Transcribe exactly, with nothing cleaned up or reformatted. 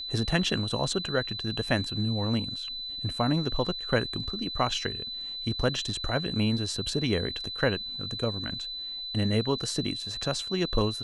His attention was also directed to the defense of New Orleans, and finding the public credit completely prostrated, he pledged his private means as subsidiary to the credit of the government, and enabled the city to successfully oppose the